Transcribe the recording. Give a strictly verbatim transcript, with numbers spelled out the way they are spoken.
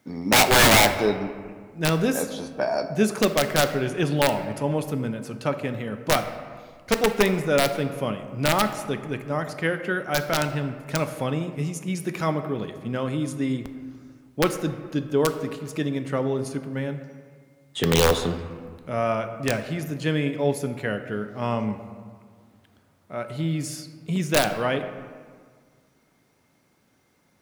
not well acted. Now this That's just bad. This clip I captured is, is long. It's almost a minute, so tuck in here. But a couple of things that I think funny. Knox, the, the Knox character, I found him kind of funny. He's he's the comic relief. You know, he's the what's the, the dork that keeps getting in trouble in Superman? Jimmy Olsen. Uh, yeah, he's the Jimmy Olsen character. Um, uh, he's he's that, right?